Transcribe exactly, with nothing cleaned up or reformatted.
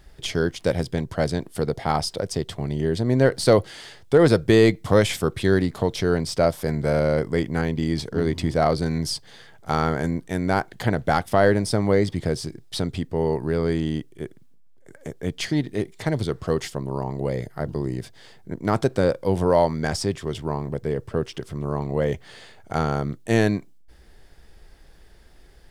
church that has been present for the past, I'd say twenty years. I mean, there, so there was a big push for purity culture and stuff in the late nineties, early two thousands. Um, and, and that kind of backfired in some ways because some people really, it, it, it treated, it kind of was approached from the wrong way, I believe. Not that the overall message was wrong, but they approached it from the wrong way. Um, and